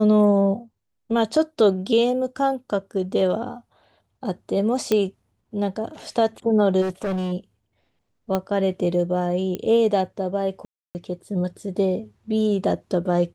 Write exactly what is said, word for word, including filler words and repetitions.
その、まあちょっとゲーム感覚ではあって、もしなんかふたつのルートに分かれてる場合、A だった場合、こういう結末で、B だった場合、